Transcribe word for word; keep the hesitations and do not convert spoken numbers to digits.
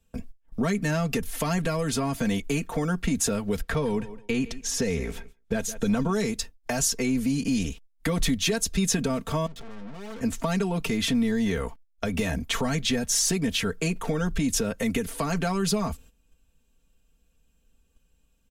Right now, get five dollars off any eight-corner pizza with code eight save. That's the number eight, S A V E. Go to jets pizza dot com and find a location near you. Again, try Jet's signature eight-corner pizza and get five dollars off.